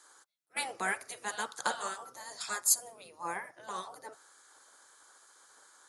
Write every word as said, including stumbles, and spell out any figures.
Greenberg developed along the Hudson River along the